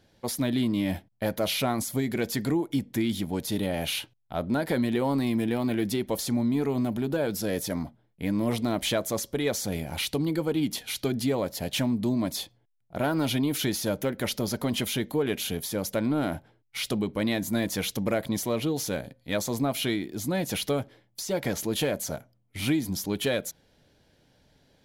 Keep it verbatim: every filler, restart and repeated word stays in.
красной линии. Это шанс выиграть игру, и ты его теряешь. Однако миллионы и миллионы людей по всему миру наблюдают за этим. И нужно общаться с прессой. А что мне говорить, что делать, о чем думать? Рано женившийся, только что закончивший колледж и все остальное, чтобы понять, знаете, что брак не сложился, и осознавший, знаете, что всякое случается. Жизнь случается.